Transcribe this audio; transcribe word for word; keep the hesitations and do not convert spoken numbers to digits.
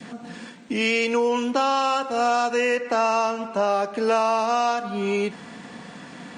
inundada de tanta claridad.